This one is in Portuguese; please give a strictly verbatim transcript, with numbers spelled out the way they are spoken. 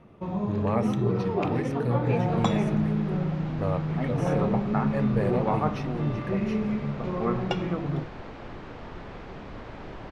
O máximo de dois campos de conhecimento na aplicação é meramente indicativo.